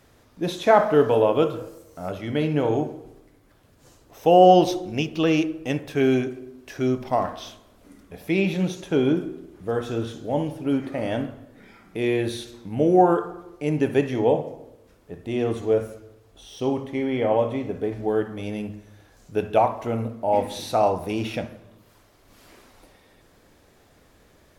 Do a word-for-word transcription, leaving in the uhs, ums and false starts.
This chapter, beloved, as you may know, falls neatly into two parts. Ephesians two, verses one through ten, is more individual. It deals with soteriology, the big word meaning the doctrine of salvation.